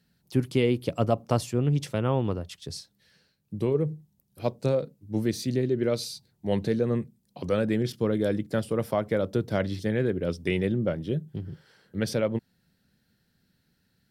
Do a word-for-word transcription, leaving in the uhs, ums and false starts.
Türkiye'deki adaptasyonu hiç fena olmadı açıkçası. Doğru. Hatta bu vesileyle biraz Montella'nın Adana Demirspor'a geldikten sonra fark yarattığı tercihlerine de biraz değinelim bence. Hı hı. Mesela bu